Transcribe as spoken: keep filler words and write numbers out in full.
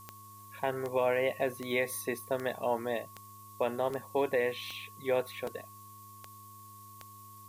همواره از یک سیستم عامه با نام خودش یاد شده